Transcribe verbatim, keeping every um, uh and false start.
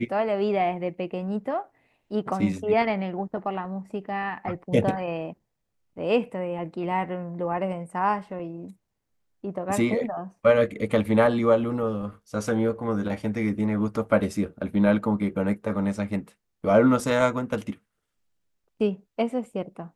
Sí, toda la vida desde pequeñito y sí, sí. coincidan en el gusto por la música al punto de, de esto, de alquilar lugares de ensayo y, y tocar Sí, juntos. bueno, es que al final igual uno se hace amigo como de la gente que tiene gustos parecidos. Al final como que conecta con esa gente. Igual uno se da cuenta al tiro. Sí, eso es cierto.